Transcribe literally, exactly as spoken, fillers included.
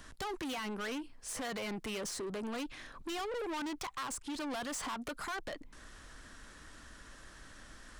"Don't be angry," said Anthea soothingly. "We only wanted to ask you to let us have the carpet."